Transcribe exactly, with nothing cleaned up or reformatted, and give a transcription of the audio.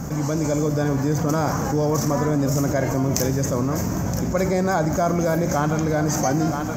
ఇబ్బంది కలగొద్దనే ఉద్దేశంతో two hours మాత్రమే నిరసన కార్యక్రమం తెలియజేస్తూ ఉన్నాం. ఇప్పటికైనా అధికారులు కానీ కాంట్రాక్టర్లు కానీ స్పందించి